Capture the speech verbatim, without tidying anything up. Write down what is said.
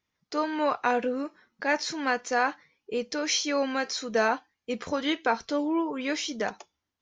Tomoharu Katsumata et Toshio Matsuda, et produit par Toru Yoshida.